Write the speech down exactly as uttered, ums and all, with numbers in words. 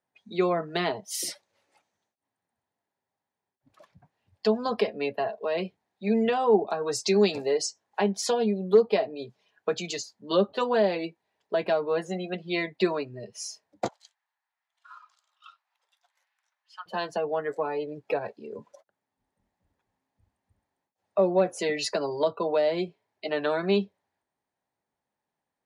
your mess. Don't look at me that way. You know I was doing this. I saw you look at me, but you just looked away like I wasn't even here doing this. Sometimes I wonder why I even got you. Oh, what, so you're just gonna look away and ignore me?